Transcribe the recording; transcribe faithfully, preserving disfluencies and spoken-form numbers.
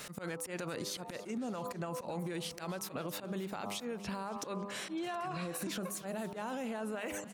am Anfang erzählt, aber ich habe ja immer noch genau vor Augen, wie ihr euch damals von eurer Family verabschiedet habt und ja. Kann ja jetzt nicht schon zweieinhalb Jahre her sein.